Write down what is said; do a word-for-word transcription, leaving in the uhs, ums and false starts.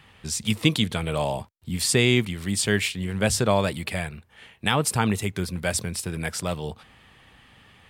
You think you've done it all. You've saved, you've researched, and you've invested all that you can. Now it's time to take those investments to the next level.